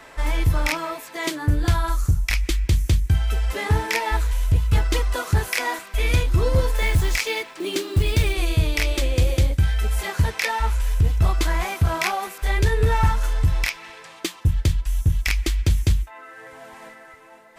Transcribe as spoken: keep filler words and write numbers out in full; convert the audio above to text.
Even hoofd en een lach. Ik ben weg, ik heb je toch gezegd. Ik hoef deze shit niet meer. Ik zeg gedag met opgeheven hoofd en een lach.